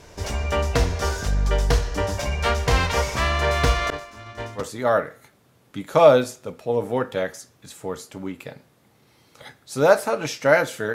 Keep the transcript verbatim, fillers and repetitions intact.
Across the Arctic, because the polar vortex is forced to weaken. So that's how the stratosphere